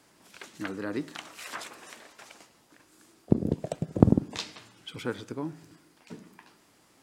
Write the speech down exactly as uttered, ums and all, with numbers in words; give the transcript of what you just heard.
Galderarik. Zozer esateko?